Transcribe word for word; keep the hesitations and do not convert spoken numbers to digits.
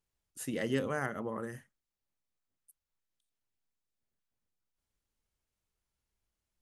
เสียเยอะมากอะบอกเลย